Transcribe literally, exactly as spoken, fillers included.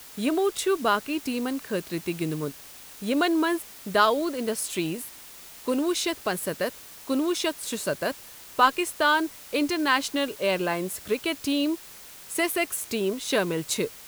یِمَو چھُ باقٕے ٹیمن خٲطرٕ تہِ گِنٛدمُت یِمَن منٛز داؤد انڈسٹریز کُنوُہ شیٚتھ پنژستتھ کُنوُہ شیٚتھ شُستتھ، Pakistan international air lines cricket team, Sussex team شٲمِل چھِ۔